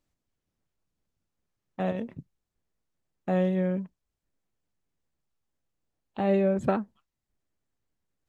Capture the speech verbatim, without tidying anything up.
أي... ايوه، ايوه صح.